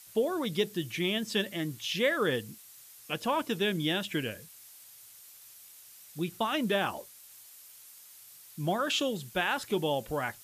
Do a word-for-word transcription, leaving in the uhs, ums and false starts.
Before we get to Jansen and Jared, I talked to them yesterday. We find out Marshall's basketball practice